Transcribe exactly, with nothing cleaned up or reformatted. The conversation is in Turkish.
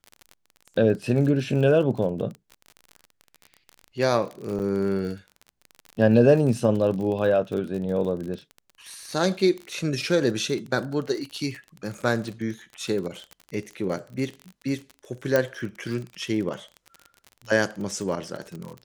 Evet, senin görüşün neler bu konuda? Ya eee, Yani neden insanlar bu hayata özeniyor olabilir? sanki şimdi şöyle bir şey, ben burada iki bence büyük şey var, etki var. Bir bir popüler kültürün şeyi var, dayatması var zaten orada.